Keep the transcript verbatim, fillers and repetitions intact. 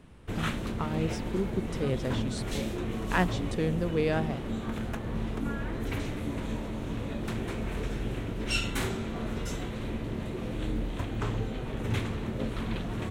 Her eyes filled with tears as she spoke, and she turned away her head.